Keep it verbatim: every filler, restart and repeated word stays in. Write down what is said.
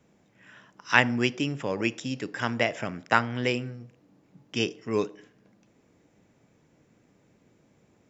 I'm waiting for Rickie to come back from Tanglin Gate Road